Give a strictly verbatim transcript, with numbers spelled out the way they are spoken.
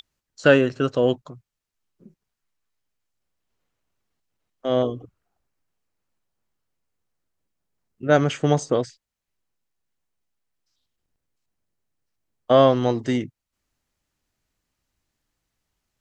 سيل كده توقع. اه. لا مش في مصر اصلا. اه المالديف.